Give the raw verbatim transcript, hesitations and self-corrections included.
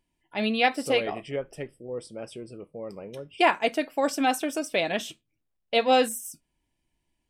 I mean, you have to so take... Wait, did you have to take four semesters of a foreign language? Yeah, I took four semesters of Spanish. It was